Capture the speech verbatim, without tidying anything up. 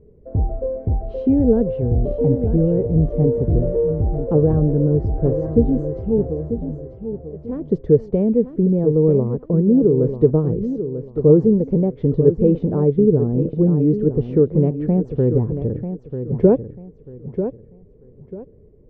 Sheer luxury and pure intensity around the most prestigious table attaches to a standard female lower lock or needleless device, closing the connection to the patient I V line when used with the SureConnect transfer adapter. Drut, drut, drut.